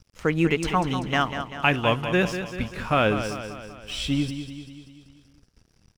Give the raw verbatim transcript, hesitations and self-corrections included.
for you to tell me no. I love this because she's